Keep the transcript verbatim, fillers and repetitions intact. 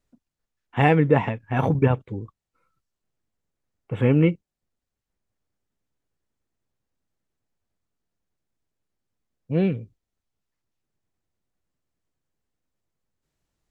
هيعمل بيها حاجه، هياخد بيها بطوله. انت فاهمني؟ امم